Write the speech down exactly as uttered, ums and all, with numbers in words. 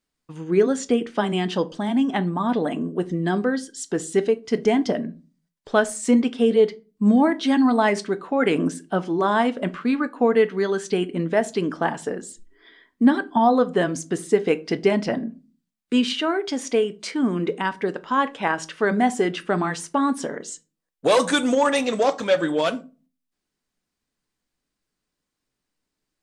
Real estate financial planning and modeling with numbers specific to Denton, plus syndicated, more generalized recordings of live and pre-recorded real estate investing classes, not all of them specific to Denton. Be sure to stay tuned after the podcast for a message from our sponsors. Well, good morning and welcome, everyone.